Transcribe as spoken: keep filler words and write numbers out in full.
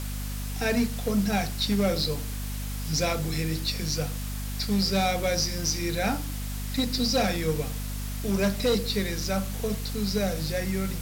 ariko nta kibazo nzaguherekeza tuzabazinzira ntituzayoba uratekereza ko tuzajyayo